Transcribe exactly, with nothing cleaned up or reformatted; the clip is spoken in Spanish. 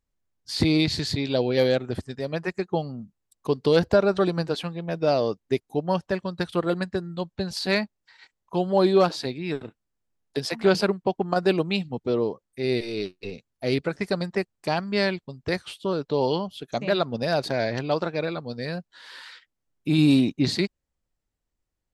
Sí, sí, sí, la voy a ver. Definitivamente que con, con toda esta retroalimentación que me has dado de cómo está el contexto, realmente no pensé cómo iba a seguir. Pensé que iba a ser un poco más de lo mismo, pero eh, eh, ahí prácticamente cambia el contexto de todo, se cambia Sí. la moneda, o sea, es la otra cara de la moneda. Y, y sí,